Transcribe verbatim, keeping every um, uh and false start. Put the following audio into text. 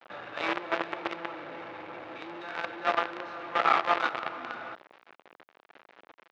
أيها المؤمنون إن أبلغ المسلم أعظمه